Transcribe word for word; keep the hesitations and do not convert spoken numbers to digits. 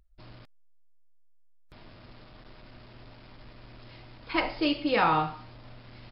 P E T C P R.